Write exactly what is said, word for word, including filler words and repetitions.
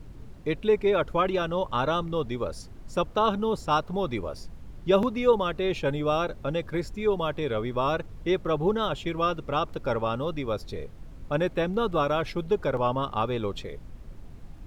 એટલે કે અઠવાડિયાનો આરામનો દિવસ, સપ્તાહનો સાતમો દિવસ. યહૂદીઓ માટે શનિવાર અને ખ્રિસ્તીઓ માટે રવિવાર એ પ્રભુના આશીર્વાદ પ્રાપ્ત કરવાનો દિવસ છે અને તેમના દ્વારા શુદ્ધ કરવામાં આવેલો છે.